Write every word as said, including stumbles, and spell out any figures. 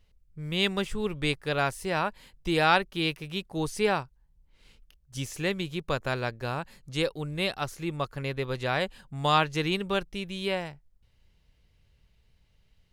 में मश्हूर बेकर आसेआ त्यार केक गी कोसेआ जिसलै मिगी पता लग्गा जे उ'न्नै असली मक्खनै दे बजाए मार्जरीन बरती दी ऐ।